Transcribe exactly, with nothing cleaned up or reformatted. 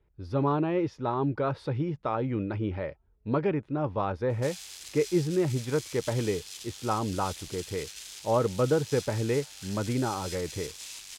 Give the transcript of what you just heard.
زمانہ اسلام کا صحیح تعین نہیں ہے مگر اتنا واضح ہے کہ اذنِ ہجرت کے پہلے اسلام لا چکے تھے اور بدر سے پہلے مدینہ آ گئے تھے۔